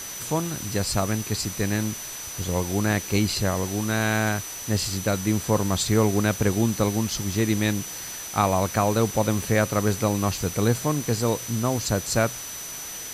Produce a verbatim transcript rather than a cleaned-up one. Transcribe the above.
Ja saben que si tenen pues, alguna queixa, alguna necessitat d'informació, alguna pregunta, algun suggeriment a l'alcalde ho poden fer a través del nostre telèfon, que és el nou set set